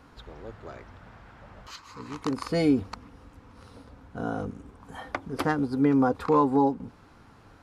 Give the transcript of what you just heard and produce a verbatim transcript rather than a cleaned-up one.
it's going to look like. As you can see, um, this happens to be my twelve volt